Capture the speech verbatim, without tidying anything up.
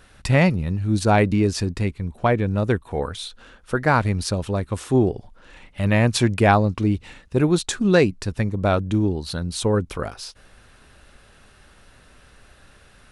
Tanyan, whose ideas had taken quite another course, forgot himself like a fool, and answered gallantly that it was too late to think about duels and sword thrusts.